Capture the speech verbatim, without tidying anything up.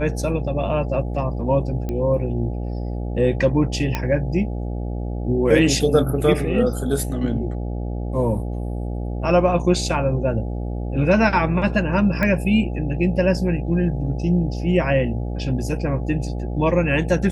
شوية سلطة بقى، تقطع طماطم، خيار، ال- آه، كابوتشي، الحاجات دي، حلو وعيش كده رغيف الفطار. عيش. خلصنا منه. اه. على بقى اخش على الغدا. الغدا عامة أهم حاجة فيه إنك أنت لازم يكون البروتين فيه عالي، عشان بالذات لما بتنزل تتمرن، يعني أنت